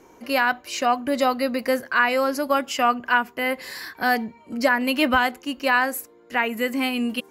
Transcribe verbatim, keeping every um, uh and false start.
कि आप शॉक्ड हो जाओगे, because I also got shocked after जानने के बाद कि क्या प्राइजेज़ हैं इनके।